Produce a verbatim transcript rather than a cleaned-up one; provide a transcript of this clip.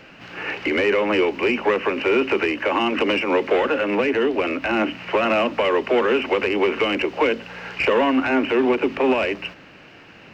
He made only oblique references to the Kahan Commission report, and later, when asked flat out by reporters whether he was going to quit, Sharon answered with a polite,